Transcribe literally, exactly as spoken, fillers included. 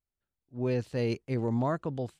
with a, a remarkable